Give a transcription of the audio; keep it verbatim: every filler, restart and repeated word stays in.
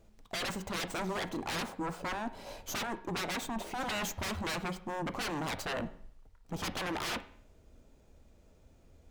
dass ich tatsächlich auf den Aufruf hin schon überraschend viele Sprachnachrichten bekommen hatte. Ich habe dann im